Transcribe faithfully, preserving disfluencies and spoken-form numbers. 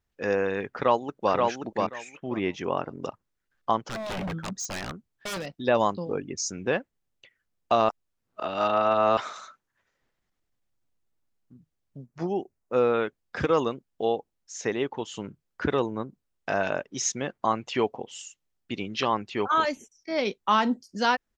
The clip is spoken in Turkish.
e, krallık varmış Krallık bugün var. Suriye civarında. Antakya'yı da kapsayan Evet, Levant doğru. bölgesinde. Aa, aa, bu e, kralın, o Seleukos'un kralının e, ismi Antiyokos. Birinci Antiyokos. Aa, şey, ant, zaten